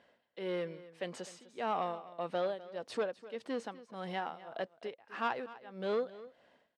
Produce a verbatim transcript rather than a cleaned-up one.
øh, fantasier, og, og hvad er litteratur, der beskæftiger sig med sådan noget her, og at det har jo det med,